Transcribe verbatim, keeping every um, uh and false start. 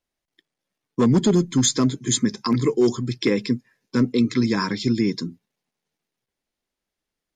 We moeten de toestand dus met andere ogen bekijken dan enkele jaren geleden.